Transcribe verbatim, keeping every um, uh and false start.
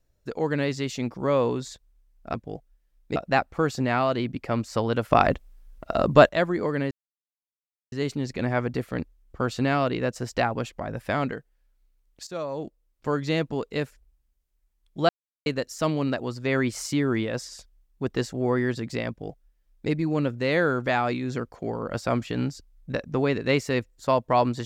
the organization grows, uh, that personality becomes solidified. Uh, but every organization is going to have a different personality that's established by the founder. So, for example, if let's say that someone that was very serious with this Warriors example, maybe one of their values or core assumptions, that the way that they say solve problems is